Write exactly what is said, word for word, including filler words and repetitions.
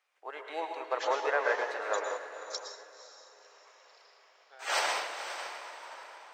पूरी टीम थी पर बॉल भी रन रेडी चल रहा था।